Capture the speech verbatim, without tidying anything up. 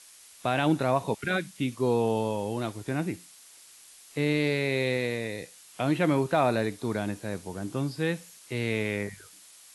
para un trabajo práctico o una cuestión así. Eh, a mí ya me gustaba la lectura en esa época, entonces... Eh,